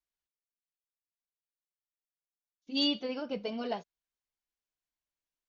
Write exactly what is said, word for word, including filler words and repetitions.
Sí, te digo que tengo las...